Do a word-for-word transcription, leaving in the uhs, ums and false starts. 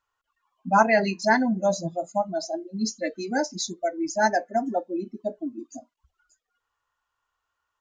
Va realitzar nombroses reformes administratives i supervisà de prop la política pública.